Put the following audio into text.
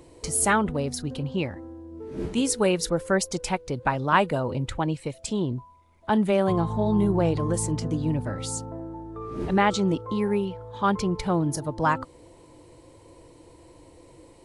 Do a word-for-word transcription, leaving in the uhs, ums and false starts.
to sound waves we can hear. These waves were first detected by LIGO in twenty fifteen, unveiling a whole new way to listen to the universe. Imagine the eerie, haunting tones of a black hole.